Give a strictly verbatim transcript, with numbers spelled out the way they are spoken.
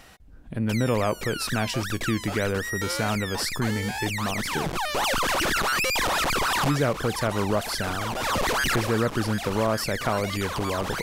and the middle output smashes the two together for the sound of a screaming id monster. These outputs have a rough sound, because they represent the raw psychology of the Woggle